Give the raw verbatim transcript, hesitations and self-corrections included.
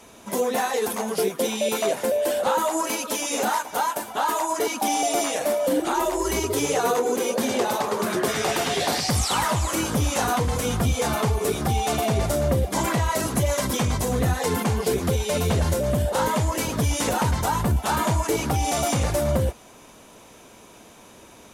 Гуляют мужики, а у реки, а, а, а у реки, а у реки, а у реки, а у реки, а у реки, а у реки, а у реки. Гуляют девки, гуляют мужики, а у реки, а, а, а у реки.